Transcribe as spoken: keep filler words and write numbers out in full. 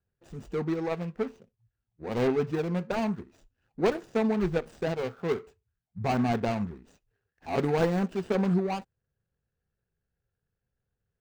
and still be a loving person? What are legitimate boundaries? What if someone is upset or hurt by my boundaries? How do I answer someone who wants